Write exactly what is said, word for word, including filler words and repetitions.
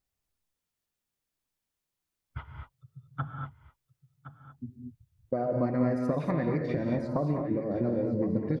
فما انا الصراحه ما لقيتش، انا اصحابي انا بكتشف